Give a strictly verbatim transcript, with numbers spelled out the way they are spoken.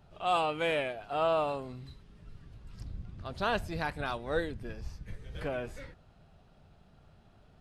Oh man, um, I'm trying to see how can I word this, cause